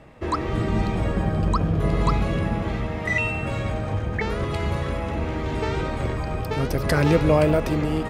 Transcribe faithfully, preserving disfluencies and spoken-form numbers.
เราจัดการเรียบร้อยแล้วทีนี้